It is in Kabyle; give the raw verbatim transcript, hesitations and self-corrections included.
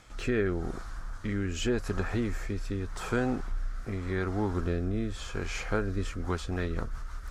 كاو يوجات الحيف في تيطفن غير وغلانيس شحال دي سكواسنايا